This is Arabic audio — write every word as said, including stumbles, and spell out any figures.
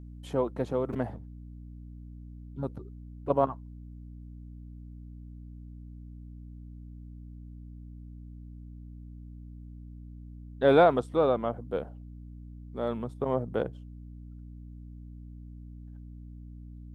شو كشاورما. مط- طبعا. لا لا، مسلوقة لا ما بحبهاش. لا المسلوقة ما بحبهاش.